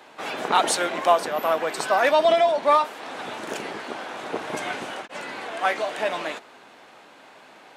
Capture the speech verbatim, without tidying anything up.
Absolutely buzzing, I don't know where to start. Anyone want an autograph? I ain't got a pen on me.